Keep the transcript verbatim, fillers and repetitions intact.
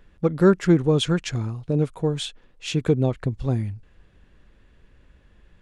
But Gertrude was her child, and of course she could not complain.